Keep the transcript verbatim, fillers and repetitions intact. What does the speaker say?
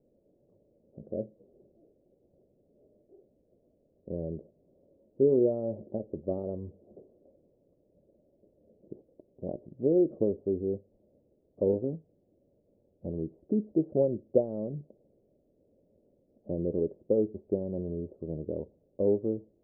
Okay. And here we are at the bottom. Just watch very closely here. Over. And we scoot this one down. And it'll expose the strand underneath. We're going to go over,